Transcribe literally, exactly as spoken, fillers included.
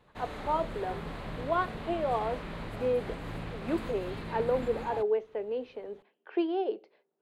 a problem, what chaos did U K, along with other Western nations, create